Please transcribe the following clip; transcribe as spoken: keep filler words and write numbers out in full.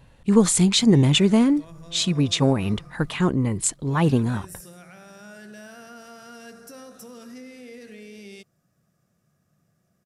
You will sanction the measure then? She rejoined, her countenance lighting up.